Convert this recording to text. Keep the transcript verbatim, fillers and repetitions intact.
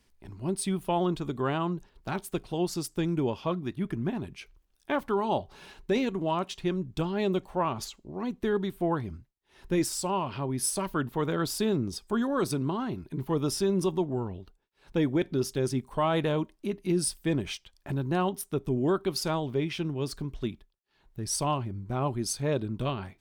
And once you fall into the ground, that's the closest thing to a hug that you can manage. After all, they had watched him die on the cross right there before him. They saw how he suffered for their sins, for yours and mine, and for the sins of the world. They witnessed as he cried out, "It is finished," and announced that the work of salvation was complete. They saw him bow his head and die,